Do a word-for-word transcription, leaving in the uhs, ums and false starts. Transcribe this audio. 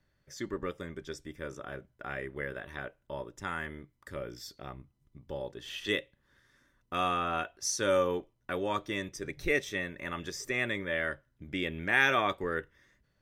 Super Brooklyn, but just because I I wear that hat all the time because I'm bald as shit. Uh, so I walk into the kitchen and I'm just standing there being mad awkward.